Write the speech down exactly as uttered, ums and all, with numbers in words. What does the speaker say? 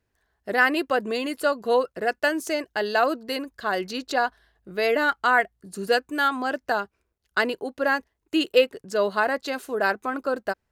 रानी पद्मिणीचो घोव रतन सेन अलाउद्दीन खालजीच्या वेढां आड झुजतना मरता आनी उपरांत ती एक जौहराचें फुडारपण करता.